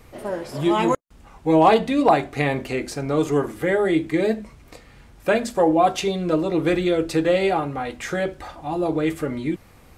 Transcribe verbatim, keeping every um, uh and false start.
First. You, well, I well, I do like pancakes, and those were very good. Thanks for watching the little video today on my trip all the way from Utah.